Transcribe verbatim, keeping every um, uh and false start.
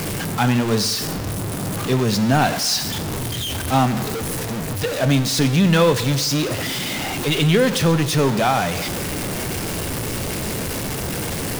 I mean, it was, it was nuts. Um, th- I mean, so you know if you see, and, and you're a toe-to-toe guy.